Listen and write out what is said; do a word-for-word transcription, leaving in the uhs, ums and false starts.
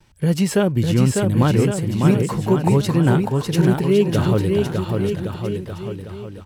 ᱨᱟᱡᱤᱥᱟ ᱵᱤᱡᱚᱭᱚᱱ cinema ᱨᱮ ᱠᱷᱳ ᱠᱷᱳ ᱠᱳᱪ ᱨᱮᱱᱟᱜ ᱪᱩᱨᱤᱛ ᱨᱮᱭ ᱜᱟᱦᱟᱣ ᱞᱮᱫᱟ।